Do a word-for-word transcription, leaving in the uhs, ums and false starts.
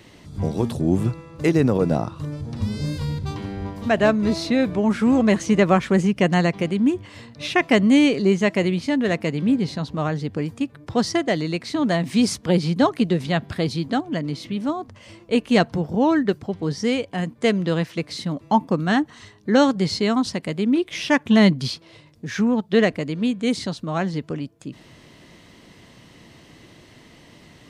On retrouve Hélène Renard. Madame, monsieur, bonjour, merci d'avoir choisi Canal Académie. Chaque année, les académiciens de l'Académie des sciences morales et politiques procèdent à l'élection d'un vice-président qui devient président l'année suivante et qui a pour rôle de proposer un thème de réflexion en commun lors des séances académiques chaque lundi, jour de l'Académie des sciences morales et politiques.